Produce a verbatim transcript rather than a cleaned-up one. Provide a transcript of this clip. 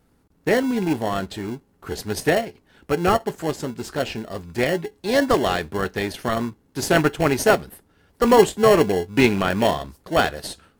Then we move on to Christmas Day, but not before some discussion of dead and alive birthdays from December twenty-seventh, the most notable being my mom, Gladys,